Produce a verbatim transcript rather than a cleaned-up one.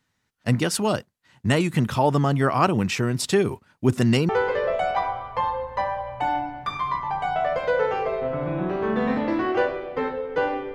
And guess what? Now you can call them on your auto insurance too with the name.